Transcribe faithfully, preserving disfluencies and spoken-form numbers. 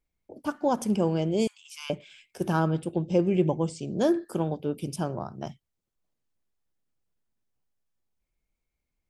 타코 같은 경우에는 이제 그 다음에 조금 배불리 먹을 수 있는 그런 것도 괜찮은 것 같네.